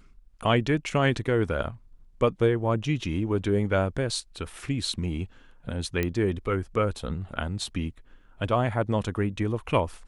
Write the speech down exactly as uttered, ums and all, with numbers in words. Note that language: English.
I did try to go there, but the Wajiji were doing their best to fleece me, as they did both Burton and Speke, and I had not a great deal of cloth,